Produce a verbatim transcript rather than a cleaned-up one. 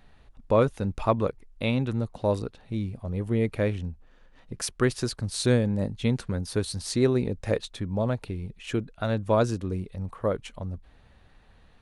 Both in public and in the closet, he, on every occasion, expressed his concern that gentlemen so sincerely attached to monarchy should unadvisedly encroach on the